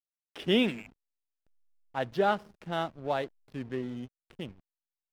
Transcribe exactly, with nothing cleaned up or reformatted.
king. I just can't wait to be king.